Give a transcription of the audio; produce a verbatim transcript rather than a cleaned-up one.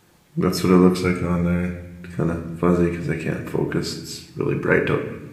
That's what it looks like on there. It's kind of fuzzy because I can't focus. It's really bright out.